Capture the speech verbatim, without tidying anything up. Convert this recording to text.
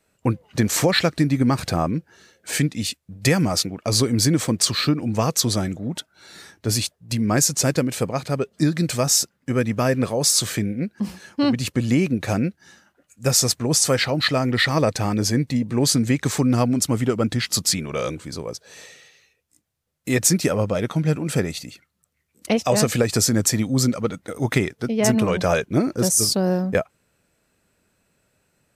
Und den Vorschlag, den die gemacht haben, finde ich dermaßen gut, also im Sinne von zu schön, um wahr zu sein gut, dass ich die meiste Zeit damit verbracht habe, irgendwas über die beiden rauszufinden, womit ich belegen kann, dass das bloß zwei schaumschlagende Scharlatane sind, die bloß einen Weg gefunden haben, uns mal wieder über den Tisch zu ziehen oder irgendwie sowas. Jetzt sind die aber beide komplett unverdächtig. Echt? Außer ja? vielleicht, dass sie in der C D U sind, aber okay, das ja, sind Leute halt, ne? Das, das, das, äh, ja.